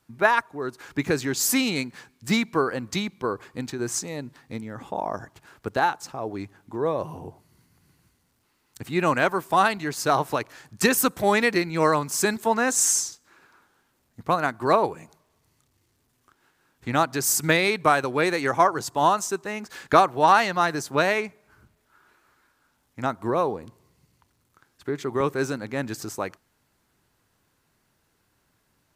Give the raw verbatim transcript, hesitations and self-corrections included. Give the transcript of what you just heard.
backwards because you're seeing deeper and deeper into the sin in your heart. But that's how we grow. If you don't ever find yourself like disappointed in your own sinfulness, you're probably not growing. If you're not dismayed by the way that your heart responds to things, God, why am I this way? You're not growing. Spiritual growth isn't, again, just this like